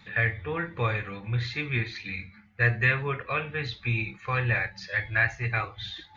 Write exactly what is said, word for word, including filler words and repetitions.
had told Poirot mischievously that there would always be foilats at Nasse House.